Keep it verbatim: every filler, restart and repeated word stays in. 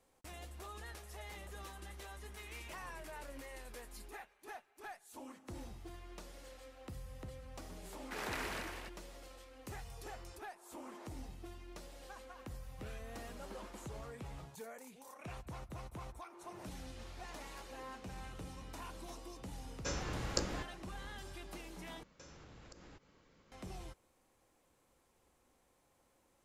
Dirty.